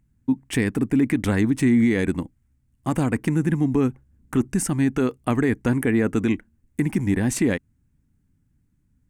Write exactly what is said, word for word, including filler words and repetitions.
ക്ഷേത്രത്തിലേക്ക് ഡ്രൈവ് ചെയ്യുകയായിരുന്നു. അത് അടയ്ക്കുന്നതിന് മുമ്പ് കൃത്യസമയത്ത് അവിടെ എത്താൻ കഴിയാത്തതിൽ എനിക്ക് നിരാശയായി.